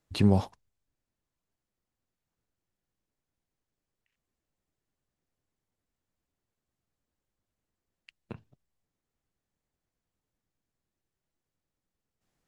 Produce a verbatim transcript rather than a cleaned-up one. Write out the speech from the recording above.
Dis-moi.